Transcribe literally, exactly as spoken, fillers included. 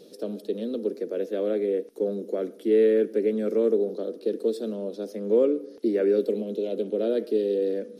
estamos teniendo, porque parece ahora que con cualquier pequeño error o con cualquier cosa nos hacen gol, y ha habido otros momentos de la temporada que